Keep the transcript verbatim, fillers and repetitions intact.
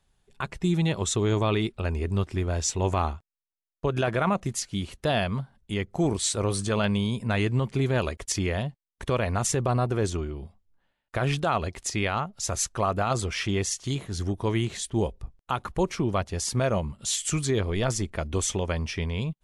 Aktívne osvojovali len jednotlivé slová. Podľa gramatických tém je kurz rozdelený na jednotlivé lekcie, ktoré na seba nadväzujú. Každá lekcia sa skladá zo šiestich zvukových stôp. Ak počúvate smerom z cudzieho jazyka do slovenčiny,